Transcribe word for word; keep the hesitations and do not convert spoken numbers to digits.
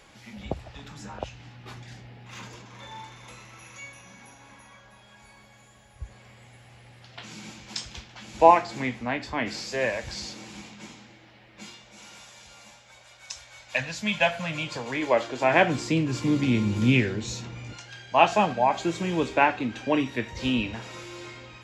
public de tous âges. Foxmeat nineteen twenty-six. And this me definitely needs a rewatch because I haven't seen this movie in years. Last time I watched this movie was back in twenty fifteen.